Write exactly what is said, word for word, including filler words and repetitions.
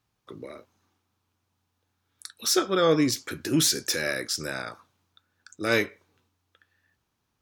about. What's up with all these producer tags now? Like,